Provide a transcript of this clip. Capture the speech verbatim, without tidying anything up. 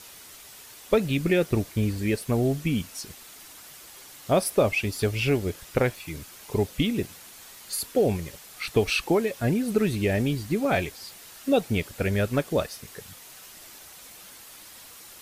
погибли от рук неизвестного убийцы. Оставшийся в живых Трофим Крупилин вспомнил, что в школе они с друзьями издевались над некоторыми одноклассниками.